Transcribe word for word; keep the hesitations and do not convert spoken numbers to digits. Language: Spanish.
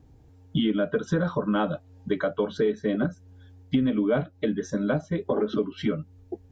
Y en la tercera jornada, de catorce escenas, tiene lugar el desenlace o resolución.